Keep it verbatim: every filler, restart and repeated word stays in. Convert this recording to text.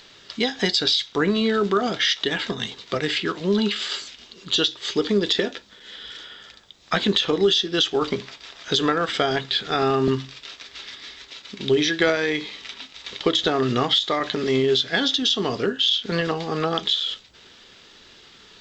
Yeah, it's a springier brush, definitely. But if you're only f just flipping the tip, I can totally see this working. As a matter of fact, um, Leisure Guy puts down enough stock in these, as do some others. And you know, I'm not